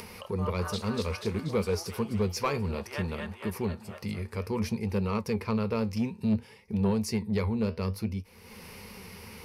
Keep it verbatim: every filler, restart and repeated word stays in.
wurden bereits an anderer Stelle Überreste von über zweihundert Kindern gefunden. Die katholischen Internate in Kanada dienten im neunzehnten Jahrhundert dazu, die